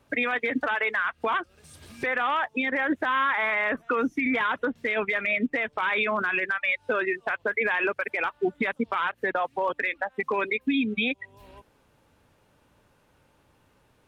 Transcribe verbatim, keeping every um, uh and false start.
prima di entrare in acqua, però in realtà è sconsigliato se ovviamente fai un allenamento di un certo livello, perché la cuffia ti parte dopo trenta secondi, quindi